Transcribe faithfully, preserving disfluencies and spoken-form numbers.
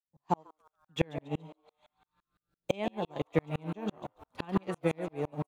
health journey and her life journey in general. Tanya is very real,